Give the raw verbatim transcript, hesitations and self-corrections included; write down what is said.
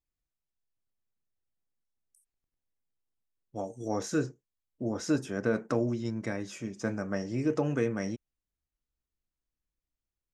我我是我是觉得都应该去，真的每一个东北每一